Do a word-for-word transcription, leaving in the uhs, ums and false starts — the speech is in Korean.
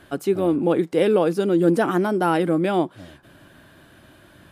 지금 뭐 일 대 일로 해서는 연장 안 한다 이러면